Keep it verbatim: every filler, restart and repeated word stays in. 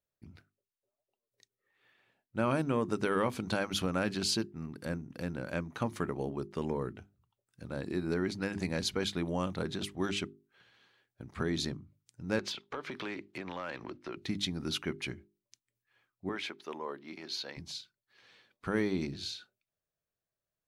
Now, I know that there are often times when I just sit and, and, and am comfortable with the Lord. And I, there isn't anything I especially want. I just worship and praise Him. And that's perfectly in line with the teaching of the Scripture. Worship the Lord, ye His saints. Praise